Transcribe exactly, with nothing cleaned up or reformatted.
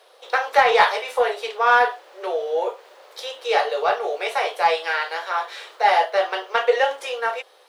ตั้งใจอยากให้พี่เฟิร์นคิดว่าหนูขี้เกียจหรือว่าหนูไม่ใส่ใจงานนะคะแต่แต่มันมันเป็นเรื่องจริงนะพี่